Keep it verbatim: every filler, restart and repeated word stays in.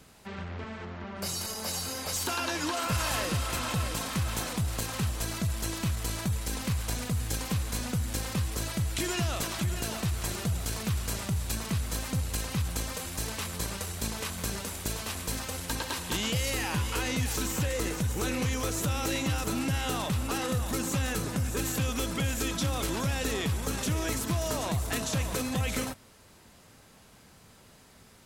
Starting up now, I represent, it's still the busy job, ready to explore and check the microphone.